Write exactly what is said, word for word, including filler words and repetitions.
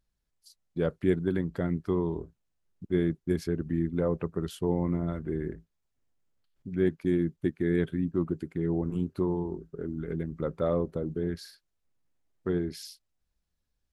Ya pierde el encanto de, de servirle a otra persona, de, de que te quede rico, que te quede bonito el, el emplatado tal vez. Pues